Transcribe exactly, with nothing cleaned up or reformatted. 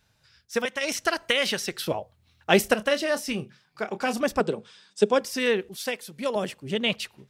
Você vai ter a estratégia sexual. A estratégia é assim, o caso mais padrão. Você pode ser o sexo biológico, genético.